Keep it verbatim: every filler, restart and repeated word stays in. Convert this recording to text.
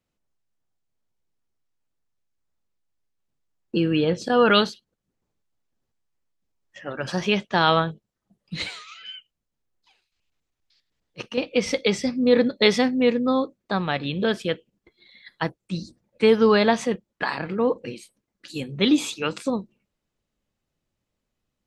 Y bien sabroso, sabrosas sí estaban. Es que ese, ese Esmirno, ese Esmirno tamarindo, así a, a ti te duele aceptarlo, es bien delicioso.